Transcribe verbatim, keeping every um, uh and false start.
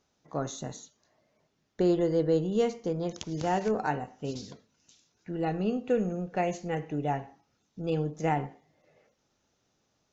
cosas, pero deberías tener cuidado al hacerlo. Tu lamento nunca es natural, neutral.